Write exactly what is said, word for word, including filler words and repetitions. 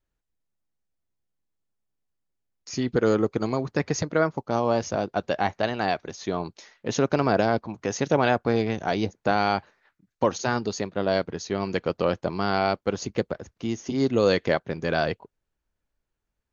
Sí, pero lo que no me gusta es que siempre va enfocado a, esa- a, a estar en la depresión. Eso es lo que no me agrada, como que de cierta manera, pues ahí está forzando siempre la depresión de que todo está mal, pero sí que pa- aquí sí lo de que aprender a